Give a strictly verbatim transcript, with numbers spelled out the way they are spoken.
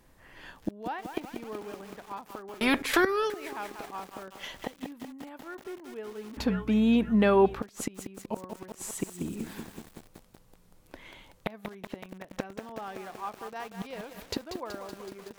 What if you were willing to offer what you truly have to offer that you've never been willing to be, know, perceive, or receive? Everything that doesn't allow you to offer that gift to the world will you